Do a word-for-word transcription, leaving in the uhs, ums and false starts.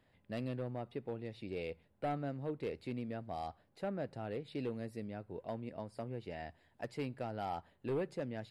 နိုင်ငံတော်မှာဖြစ်ပေါ်လျက်ရှိတဲ့တာမန်မဟုတ်တဲ့အခြေအနေများမှာချမှတ်ထားတဲ့ရှေ့လုပ်ငန်းစဉ်များကိုအောင်မြင်အောင်ဆောင်ရွက်ရန်အချိန်ကာလလိုအပ်ချက်များ